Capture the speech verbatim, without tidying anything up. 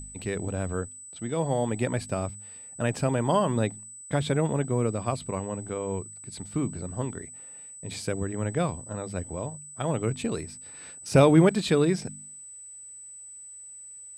get whatever. So we go home, I get my stuff, and I tell my mom, like, gosh, I don't want to go to the hospital. I want to go get some food because I'm hungry. And she said, where do you want to go? And I was like, well, I want to go to Chili's. So we went to Chili's.